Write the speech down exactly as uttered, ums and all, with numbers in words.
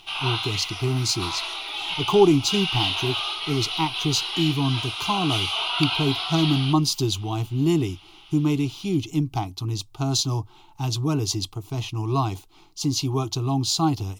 or guest appearances. According to Patrick, it was actress Yvonne De Carlo, who played Herman Munster's wife Lily, who made a huge impact on his personal as well as his professional life, since he worked alongside her